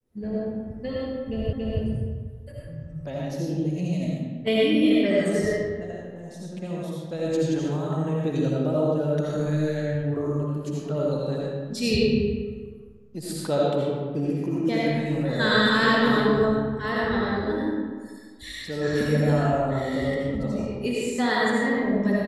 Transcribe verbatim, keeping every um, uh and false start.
Pencil नहीं है, नहीं है पेंसिल। ऐसा क्या हो सकता है जो जवान होने पे लंबा हो जाता है, बूढ़ा होने पे छोटा हो जाता है? जी। इसका तो बिल्कुल क्या? नहीं हो रहा है। हाँ, हार मान लो, हार मान लो ना। चलो ठीक है, मैं हार मान लेता हूँ, तुम बताओ। इसका आंसर है मोमबत्ती।